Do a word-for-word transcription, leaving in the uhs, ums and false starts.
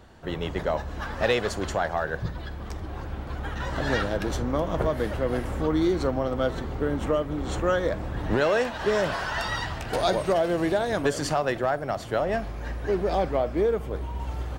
You need to go. At Avis, we try harder. I've never had this in my life. I've been traveling for forty years. I'm one of the most experienced drivers in Australia. Really? Yeah. Well, I well, drive every day. I'm this is how they drive in Australia? Well, I drive beautifully.